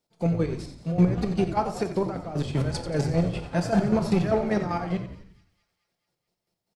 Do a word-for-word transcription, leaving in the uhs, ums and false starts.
como esse. Um momento em que cada setor da casa estivesse presente, essa mesma singela homenagem